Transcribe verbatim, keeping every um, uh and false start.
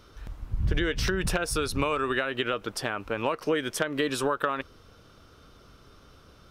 To do a true test of this motor, we gotta get it up to temp, and luckily the temp gauge is working on it.